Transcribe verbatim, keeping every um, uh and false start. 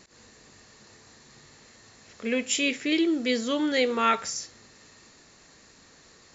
включи фильм безумный макс